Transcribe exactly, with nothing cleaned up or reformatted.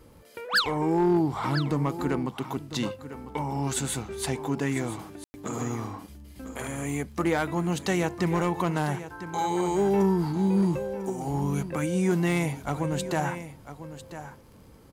おー、ハンド枕元こっち。おー、そうそう、最高だよ。おー、やっぱり顎の下やってもらおうかな。おー、おー、やっぱいいよね、顎の下。